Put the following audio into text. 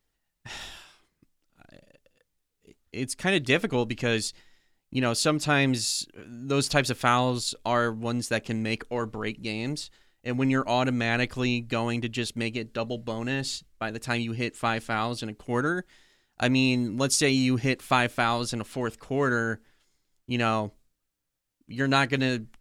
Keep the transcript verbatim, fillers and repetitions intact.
it's kind of difficult because, you know, sometimes those types of fouls are ones that can make or break games. And when you're automatically going to just make it double bonus by the time you hit five fouls in a quarter, I mean, let's say you hit five fouls in a fourth quarter, you know, you're not going to